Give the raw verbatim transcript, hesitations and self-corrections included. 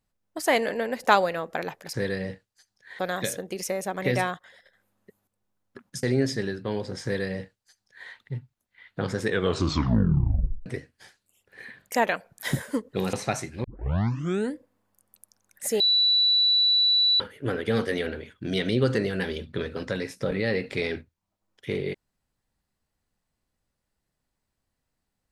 No sé, no, no, no está bueno para las Ser, eh, personas que, sentirse de esa que es, manera. se les vamos a hacer, eh, vamos a hacer, vamos a hacer Claro. como es más fácil, ¿no? Ujú. Sí. Bueno, yo no tenía un amigo. Mi amigo tenía un amigo que me contó la historia de que eh,